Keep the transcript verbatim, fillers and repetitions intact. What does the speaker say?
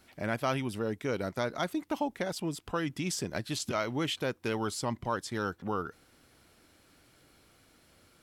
And I thought he was very good. I thought I think the whole cast was pretty decent. I just I wish that there were some parts here where